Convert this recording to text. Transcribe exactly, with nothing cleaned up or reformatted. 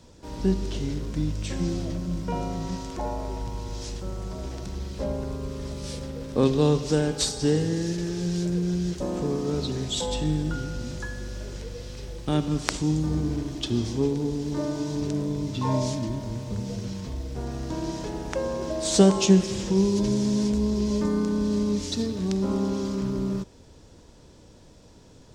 that can't be true. A love that's there for others too. I'm a fool to hold you. Such a fool to hold.